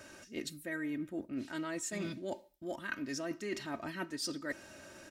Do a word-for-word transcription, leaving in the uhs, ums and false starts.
It's very important. And I think mm. what, what happened is I did have, I had this sort of great